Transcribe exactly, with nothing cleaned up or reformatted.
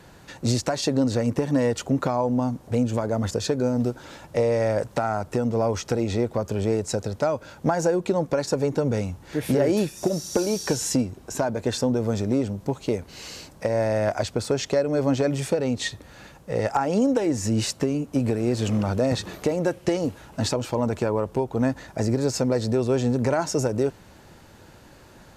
Está chegando já a internet, com calma, bem devagar, mas está chegando. Está é, tendo lá os três G, quatro G, etc e tal. Mas aí o que não presta vem também. Perfeito. E aí complica-se, sabe, a questão do evangelismo, porque é, as pessoas querem um evangelho diferente. É, ainda existem igrejas no Nordeste que ainda tem, nós estávamos falando aqui agora há pouco, né? As igrejas da Assembleia de Deus hoje, graças a Deus,